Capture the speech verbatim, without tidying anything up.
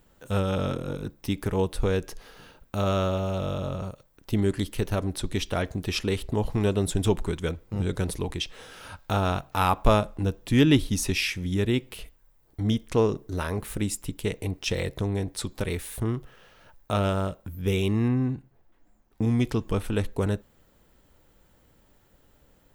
äh, die gerade halt äh, die Möglichkeit haben zu gestalten, das schlecht machen, ja, dann sollen sie abgeholt werden. Mhm. Ja, ganz logisch. Äh, aber natürlich ist es schwierig, mittel-langfristige Entscheidungen zu treffen, äh, wenn unmittelbar vielleicht gar nicht